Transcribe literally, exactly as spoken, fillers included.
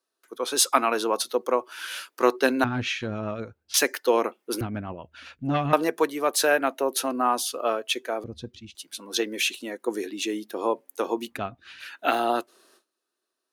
To si zanalyzovat, co to pro, pro ten náš uh, sektor znamenalo. No a hlavně podívat se na to, co nás uh, čeká v roce příštím. Samozřejmě všichni jako vyhlížejí toho, toho víka. Uh,